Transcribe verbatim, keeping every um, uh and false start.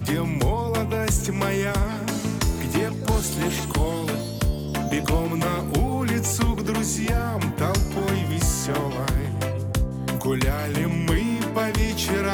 Где молодость моя, где после школы бегом на улицу к друзьям толпой веселой гуляли мы по вечерам.